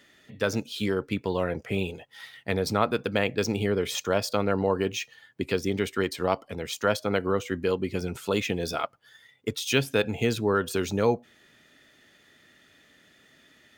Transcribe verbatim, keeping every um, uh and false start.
doesn't hear people are in pain. And it's not that the bank doesn't hear they're stressed on their mortgage because the interest rates are up, and they're stressed on their grocery bill because inflation is up. It's just that, in his words, there's no